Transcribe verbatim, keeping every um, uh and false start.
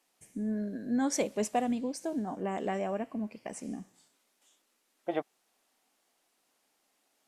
Mm, no sé, pues para mi gusto no, la, la de ahora como que casi no. Pues yo,